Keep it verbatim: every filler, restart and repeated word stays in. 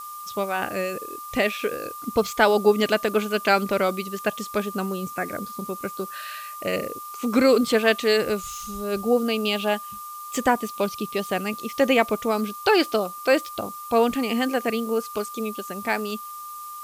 słowa y, też y, powstało głównie dlatego, że zaczęłam to robić. Wystarczy spojrzeć na mój Instagram. To są po prostu y, w gruncie rzeczy, w głównej mierze cytaty z polskich piosenek i wtedy ja poczułam, że to jest to, to jest to. Połączenie handletteringu z polskimi piosenkami